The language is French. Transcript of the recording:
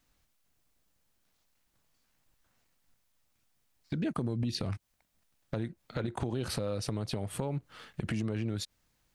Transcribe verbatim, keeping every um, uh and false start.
C'est bien comme hobby ça. Aller, aller courir, ça, ça maintient en forme. Et puis j'imagine aussi